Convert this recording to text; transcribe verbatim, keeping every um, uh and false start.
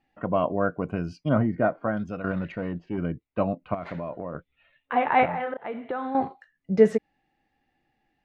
about work with his, you know, he's got friends that are in the trades too. They don't talk about work. I, I, I, I don't disagree.